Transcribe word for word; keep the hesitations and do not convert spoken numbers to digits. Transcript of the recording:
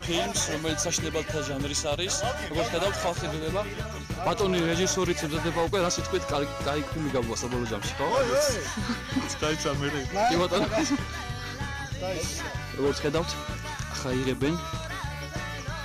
ფილმს, რომელიც საშინელებათა ჟანრის არის, როგორც ხედავთ, ხალხი იღებდა. ბატონი რეჟისორიც ემზადება უკვე, რა სიტყვით, კაი ფილმი გაგვა საბოლოო ჯამში, ხო? დაიცა მე. კი ბატონო. როგორც ხედავთ, ახლა იღებენ